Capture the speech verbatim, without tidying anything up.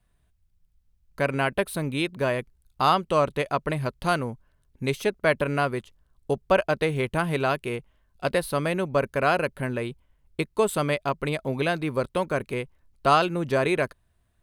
ਕਰਨਾਟਕ ਸੰਗੀਤ ਗਾਇਕ ਆਮ ਤੌਰ 'ਤੇ ਆਪਣੇ ਹੱਥਾਂ ਨੂੰ ਨਿਸ਼ਚਿਤ ਪੈਟਰਨਾਂ ਵਿੱਚ ਉੱਪਰ ਅਤੇ ਹੇਠਾਂ ਹਿਲਾ ਕੇ ਅਤੇ ਸਮੇਂ ਨੂੰ ਬਰਕਰਾਰ ਰੱਖਣ ਲਈ ਇੱਕੋ ਸਮੇਂ ਆਪਣੀਆਂ ਉਂਗਲਾਂ ਦੀ ਵਰਤੋਂ ਕਰਕੇ ਤਾਲ ਨੂੰ ਜਾਰੀ ਰੱਖ।